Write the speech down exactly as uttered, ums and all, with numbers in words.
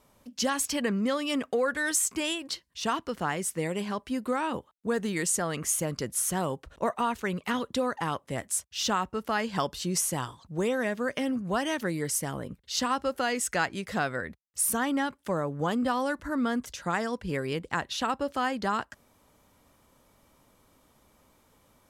Just hit a million orders stage? Shopify's there to help you grow. Whether you're selling scented soap or offering outdoor outfits, Shopify helps you sell. Wherever and whatever you're selling, Shopify's got you covered. Sign up for a one dollar per month trial period at shopify dot com.